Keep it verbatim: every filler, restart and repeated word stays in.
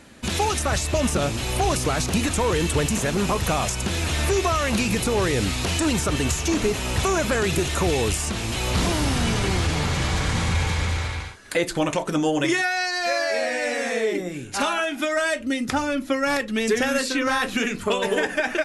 Forward slash sponsor, forward slash Gigatorium twenty-seven podcast. Fubar and Gigatorium, doing something stupid for a very good cause. It's one o'clock in the morning. Yay! Yay! Time for admin, time for admin. Do Tell us your admin, Paul.